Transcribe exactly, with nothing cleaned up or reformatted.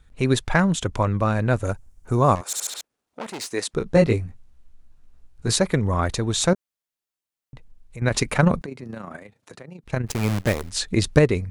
He was pounced upon by another, who asked, "What is this but bedding?" The second writer was so in that it cannot be denied that any planting in beds is bedding.